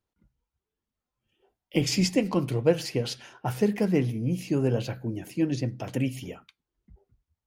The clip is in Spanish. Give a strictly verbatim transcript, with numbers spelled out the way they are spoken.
Existen controversias acerca del inicio de las acuñaciones en Patricia.